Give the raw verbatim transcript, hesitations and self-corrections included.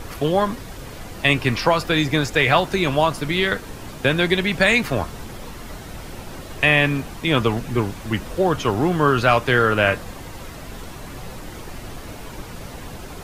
form and can trust that he's going to stay healthy and wants to be here, then they're going to be paying for him. And, you know, the, the reports or rumors out there that